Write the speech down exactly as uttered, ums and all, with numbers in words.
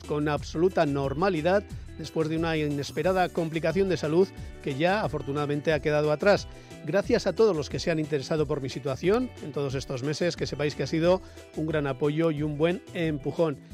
con absoluta normalidad después de una inesperada complicación de salud que ya afortunadamente ha quedado atrás. Gracias a todos los que se han interesado por mi situación en todos estos meses, que sepáis que ha sido un gran apoyo y un buen empujón.